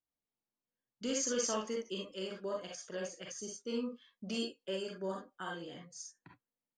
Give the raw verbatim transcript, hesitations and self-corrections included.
This resulted in Airborne Express exiting the Airborne Alliance.